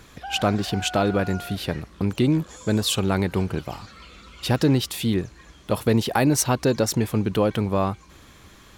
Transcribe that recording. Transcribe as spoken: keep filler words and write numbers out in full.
stand ich im Stall bei den Viechern und ging, wenn es schon lange dunkel war. Ich hatte nicht viel, doch wenn ich eines hatte, das mir von Bedeutung war,